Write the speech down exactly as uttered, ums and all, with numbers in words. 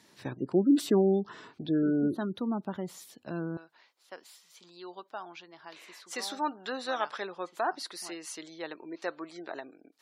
faire des convulsions. De... Les symptômes apparaissent, euh, ça, c'est lié au repas en général. C'est souvent, c'est souvent deux heures voilà, après le repas, puisque c'est, ouais. c'est lié à la, au métabolisme, à la,